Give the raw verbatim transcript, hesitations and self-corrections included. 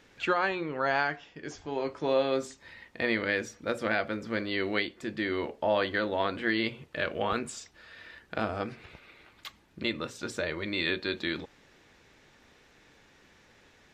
drying rack is full of clothes. Anyways, that's what happens when you wait to do all your laundry at once. Um, needless to say, we needed to do